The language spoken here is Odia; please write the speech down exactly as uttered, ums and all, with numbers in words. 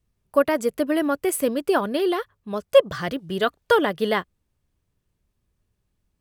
ଲୋକଟା ଯେତେବେଳେ ମତେ ସେମିତି ଅନେଇଲା, ମତେ ଭାରି ବିରକ୍ତ ଲାଗିଲା ।